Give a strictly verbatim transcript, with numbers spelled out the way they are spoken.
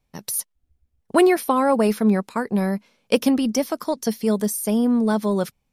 When you're far away from your partner, it can be difficult to feel the same level of